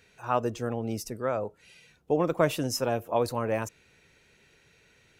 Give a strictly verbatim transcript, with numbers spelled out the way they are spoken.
how the journal needs to grow. But one of the questions that I've always wanted to ask